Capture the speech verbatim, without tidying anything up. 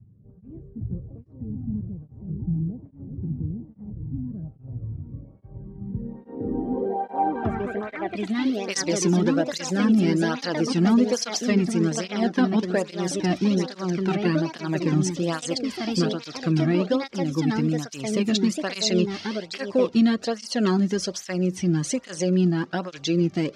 ес би ес модува признание на традиционалните собственици на земјата, од која денеска ја емитуваме програмата на македонски јазик. Народот Камарејгл и неговите минати и сегашни старешини, како и на традиционалните собственици на сите земји на аборџините